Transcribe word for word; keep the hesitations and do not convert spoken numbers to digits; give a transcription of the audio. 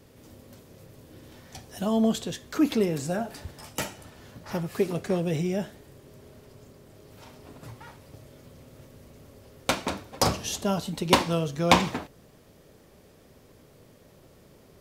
And almost as quickly as that, let's have a quick look over here. Just starting to get those going.